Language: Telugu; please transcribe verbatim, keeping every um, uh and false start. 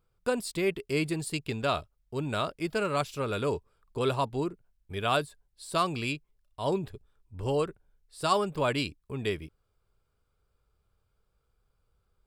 దక్కన్ స్టేట్ ఏజెన్సీ కింద ఉన్న ఇతర రాష్ట్రాలలో కొల్హాపూర్, మిరాజ్, సాంగ్లీ, ఔంధ్, భోర్, సావంత్వాడి ఉండేవి.